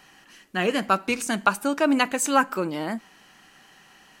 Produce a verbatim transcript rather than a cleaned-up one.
Na jeden papír jsem pastelkami nakreslila koně.